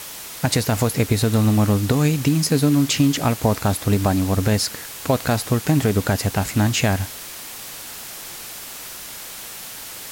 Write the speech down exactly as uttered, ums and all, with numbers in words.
Acesta a fost episodul numărul doi din sezonul cinci al podcastului Banii Vorbesc, podcastul pentru educația ta financiară.